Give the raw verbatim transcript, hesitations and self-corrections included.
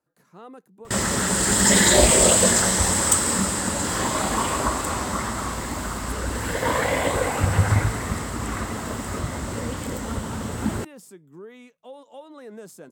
Comic book. I disagree o- only in this sense.